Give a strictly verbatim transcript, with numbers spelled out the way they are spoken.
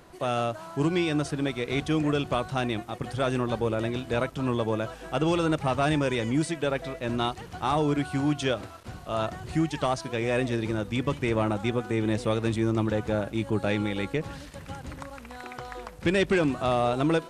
ഉറുമി എന്ന സിനിമയ്ക്ക് ഏറ്റവും കൂടുതൽ പ്രാധാന്യം പൃഥ്വിരാജിനുള്ള പോലെ അല്ലെങ്കിൽ ഡയറക്ടറിനുള്ള പോലെ അതുപോലെ തന്നെ പ്രാധാന്യമേറിയ മ്യൂസിക് ഡയറക്ടർ എന്ന ആ ഒരു ഹ്യൂജ് ഹ്യൂജ് ടാസ്ക് കൈകാര്യം ചെയ്തിരിക്കുന്ന ദീപക് ദേവാണ്. ദീപക് ദേവിനെ സ്വാഗതം ചെയ്യുന്നു നമ്മുടെയൊക്കെ ഈ കൂട്ടായ്മയിലേക്ക്. പിന്നെ എപ്പോഴും നമ്മൾ